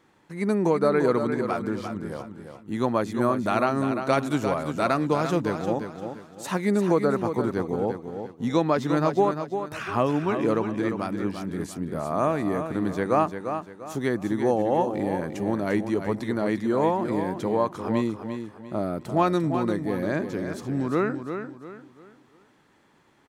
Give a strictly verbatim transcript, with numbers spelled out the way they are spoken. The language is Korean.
사귀는 거다를 여러분들이 만들어주시면 돼요. 이거 마시면 나랑까지도 좋아요. 나랑도 하셔도 되고 사귀는 거다를 바꿔도 되고 이거 마시면 하고 다음을 여러분들이 만들어주시면 되겠습니다. 예, 그러면 제가 소개해드리고 예, 좋은 아이디어, 번뜩이는 아이디어 예, 저와 감히 아, 통하는 분에게 저희가 선물을